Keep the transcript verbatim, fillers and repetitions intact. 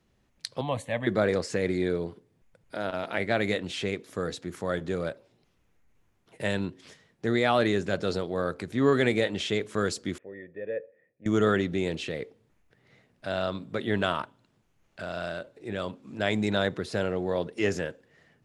Almost everybody will say to you, uh, I got to get in shape first before I do it. And the reality is that doesn't work. If you were going to get in shape first before you did it, you would already be in shape. Um, but you're not. Uh, you know, ninety-nine percent of the world isn't.